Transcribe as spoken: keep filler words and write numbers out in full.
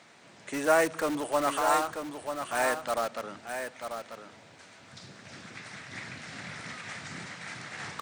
كي زايد كم زخنا خا كم زخنا خا تراتر آية تراتر